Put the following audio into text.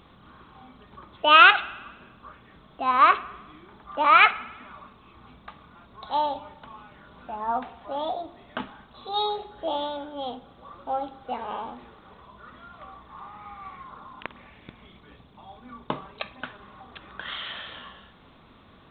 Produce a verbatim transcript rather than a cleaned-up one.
Đá. Đá. Đá. A. Sophie. She's singing a song.